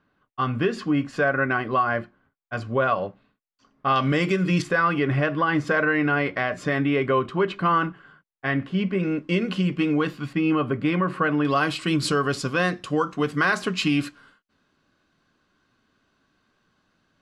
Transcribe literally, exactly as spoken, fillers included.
on this week's Saturday Night Live as well. Uh, Megan Thee Stallion headlined Saturday night at San Diego TwitchCon, and keeping in keeping with the theme of the gamer-friendly live stream service event, Twerked with Master Chief